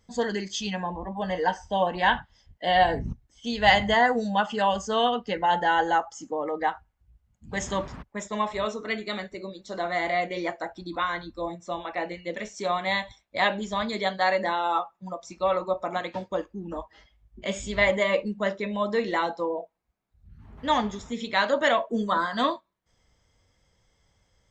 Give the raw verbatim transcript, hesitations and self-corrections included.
solo del cinema, ma proprio nella storia, eh, si vede un mafioso che va dalla psicologa. Questo, questo mafioso praticamente comincia ad avere degli attacchi di panico, insomma, cade in depressione e ha bisogno di andare da uno psicologo a parlare con qualcuno. E si vede in qualche modo il lato non giustificato, però umano